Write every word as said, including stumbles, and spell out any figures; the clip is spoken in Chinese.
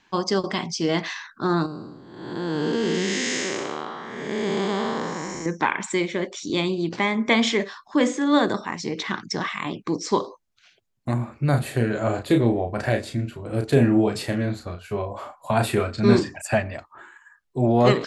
我就感觉，嗯。石板儿，所以说体验一般。但是惠斯勒的滑雪场就还不错。啊，那确实啊，这个我不太清楚。呃，正如我前面所说，滑雪我真的是个嗯菜鸟。我